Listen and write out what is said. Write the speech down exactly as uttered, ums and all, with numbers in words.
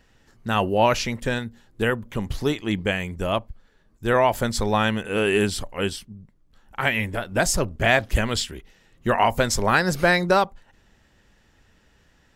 Now, Washington, they're completely banged up. Their offensive lineman uh, is is, I mean, that, that's a bad chemistry. Your offensive line is banged up.